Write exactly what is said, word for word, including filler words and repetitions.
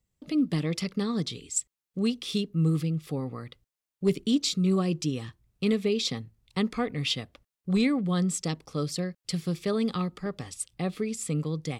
developing better technologies. We keep moving forward. With each new idea, innovation, and partnership, we're one step closer to fulfilling our purpose every single day.